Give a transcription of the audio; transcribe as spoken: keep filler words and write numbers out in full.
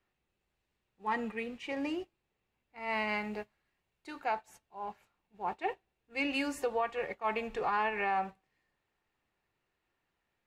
one green chili, and two cups of water. We'll use the water according to our um,